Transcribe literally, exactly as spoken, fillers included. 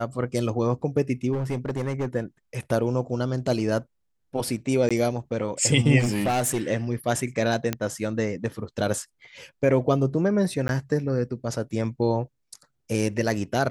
Ah, porque en los juegos competitivos siempre tiene que ten- estar uno con una mentalidad positiva, digamos, pero es Sí, muy sí. fácil, es muy fácil caer en la tentación de, de frustrarse. Pero cuando tú me mencionaste lo de tu pasatiempo eh, de la guitarra,